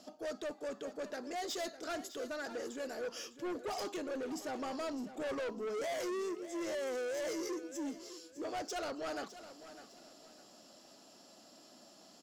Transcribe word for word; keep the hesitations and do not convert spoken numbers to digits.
koto koto koto mais j'ai trente ans na besoin na yo pourquoi aucun non lisa maman mkolo boye indi indi mama chala mwana